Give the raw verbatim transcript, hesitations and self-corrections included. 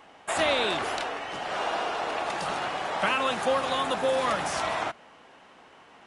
Save. Battling for it along the boards.